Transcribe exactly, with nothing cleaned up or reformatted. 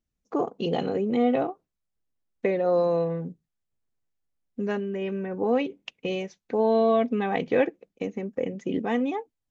y gano dinero, pero donde me voy es por Nueva York, es en Pensilvania.